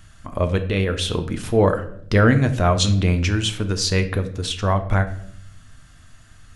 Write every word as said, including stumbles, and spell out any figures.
of a day or so before, daring a thousand dangers for the sake of the straw pack.